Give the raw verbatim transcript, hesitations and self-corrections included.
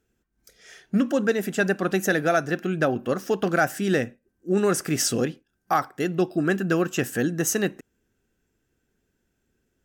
Nu pot beneficia de protecția legală a dreptului de autor fotografiile unor scrisori, acte, documente de orice fel, desenete